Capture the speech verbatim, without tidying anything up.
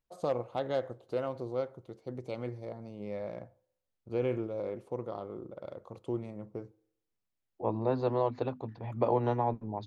أكتر حاجة كنت بتعملها وأنت صغير كنت بتحب تعملها يعني، آه، غير ال- الفرجة على الكرتون يعني وكده؟ والله زي ما انا قلت لك كنت بحب قوي ان انا اقعد مع